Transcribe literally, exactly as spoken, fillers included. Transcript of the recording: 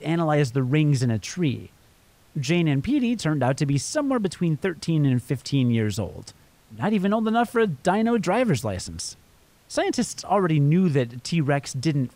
analyze the rings in a tree. Jane and Petey turned out to be somewhere between thirteen and fifteen years old, not even old enough for a dino driver's license. Scientists already knew that T-Rex didn't